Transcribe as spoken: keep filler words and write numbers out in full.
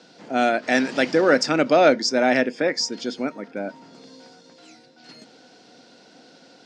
Uh, and like there were a ton of bugs that I had to fix that just went like that.